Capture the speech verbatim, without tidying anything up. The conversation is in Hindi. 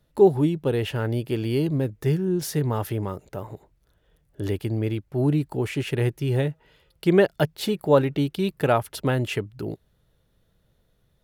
को हुई परेशानी के लिए मैं दिल से माफ़ी माँगता हूँ, लेकिन मेरी पूरी कोशिश रहती है कि मैं अच्छी क्वालिटी की क्राफ़्ट्समैनशिप दूँ।